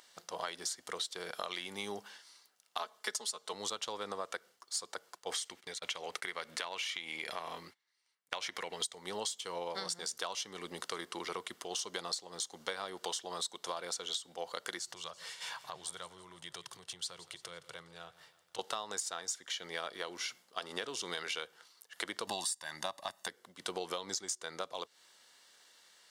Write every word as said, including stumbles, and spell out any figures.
to a ide si proste líniu. A keď som sa tomu začal venovať, tak sa tak postupne začal odkrývať ďalší, um, ďalší problém s tou milosťou a vlastne mm-hmm. s ďalšími ľuďmi, ktorí tu už roky pôsobia na Slovensku, behajú po Slovensku, tvária sa, že sú Boh a Kristus a, a uzdravujú ľudí dotknutím sa ruky. To je pre mňa totálne science fiction. Ja, ja už ani nerozumiem, že keby to bol stand-up, a tak by to bol veľmi zlý stand-up, ale